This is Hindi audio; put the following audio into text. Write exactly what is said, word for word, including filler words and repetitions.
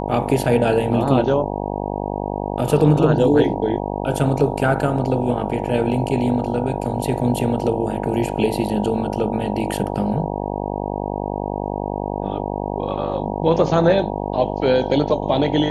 आपकी साइड आ जाए हाँ आ बिल्कुल। जाओ। अच्छा तो हाँ आ मतलब जाओ वो, भाई कोई। अच्छा मतलब क्या क्या मतलब वहाँ पे ट्रैवलिंग के लिए मतलब कौन से कौन से मतलब वो हैं टूरिस्ट प्लेसेस हैं जो मतलब मैं देख सकता हूँ। हाँ, आ, बहुत आसान है। आप पहले तो आप आने के लिए